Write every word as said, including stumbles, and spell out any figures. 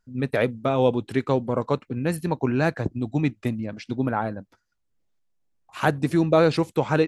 متعب بقى وابو تريكه وبركات، الناس دي ما كلها كانت نجوم الدنيا مش نجوم العالم. حد فيهم بقى شفته حالة